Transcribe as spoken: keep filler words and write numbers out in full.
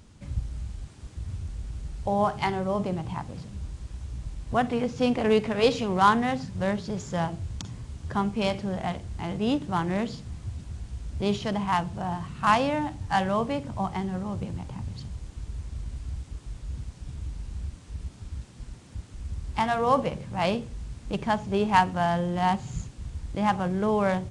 or anaerobic metabolism. What do you think recreation runners versus uh, compared to uh, elite runners, they should have uh, higher aerobic or anaerobic metabolism? Anaerobic, right? Because they have uh, less, they have a lower